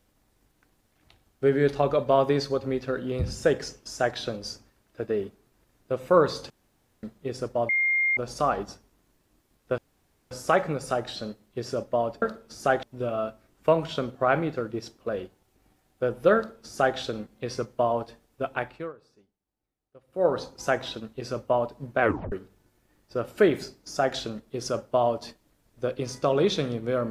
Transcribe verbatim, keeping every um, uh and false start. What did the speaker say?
We will talk about this voltmeter in six sections today. The first is about the size. The second section is about the function parameter display. The third section is about the accuracy. The fourth section is about battery. The fifth section is about the installation environment.